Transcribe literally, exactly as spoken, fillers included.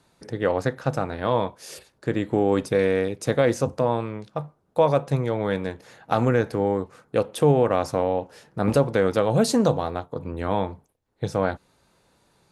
되게 어색하잖아요. 그리고 이제 제가 있었던 학과 같은 경우에는 아무래도 여초라서 남자보다 여자가 훨씬 더 많았거든요. 그래서